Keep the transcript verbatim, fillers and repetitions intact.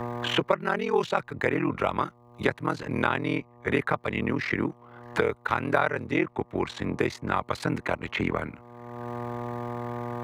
Super نانی اوس اکھ گھریلو ڈرامہ یتھ منٛز نانی ریکھا پننیو شُرِیو تہٕ خانٛدار رنٛدھیٖر کپوٗر سٕنٛدۍ دٔسۍ ناپسنٛد کرنہٕ چھےٚ یِوان۔